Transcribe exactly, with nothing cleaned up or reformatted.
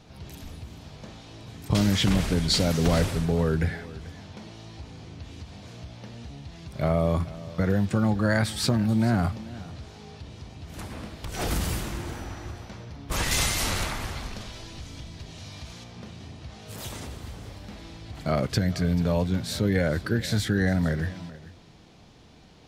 Punish them if they decide to wipe the board. Oh, better Infernal Grasp something now. Oh, Tainted Indulgence. So yeah, Grixis Reanimator.